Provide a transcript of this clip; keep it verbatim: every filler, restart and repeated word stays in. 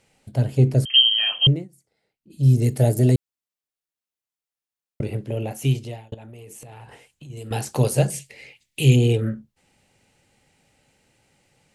tarjetas y detrás de la, por ejemplo, la silla, la mesa y demás cosas. em,